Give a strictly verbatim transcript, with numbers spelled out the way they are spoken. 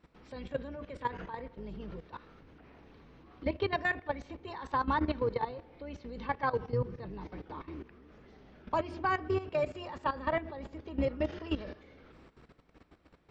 संशोधनों के साथ पारित नहीं होता। लेकिन अगर परिस्थिति असामान्य हो जाए तो इस विधा का उपयोग करना पड़ता है। और इस बार भी एक ऐसी असाधारण परिस्थिति निर्मित हुई है